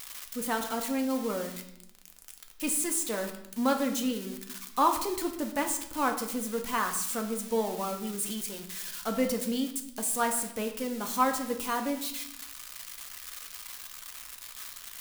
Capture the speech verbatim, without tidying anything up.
without uttering a word. His sister, Mother Jean, often took the best part of his repast from his bowl while he was eating, a bit of meat, a slice of bacon, the heart of a cabbage.